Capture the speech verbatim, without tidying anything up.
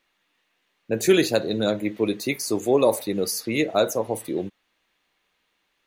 Natürlich hat Energiepolitik sowohl auf die Industrie als auch auf die Umwelt.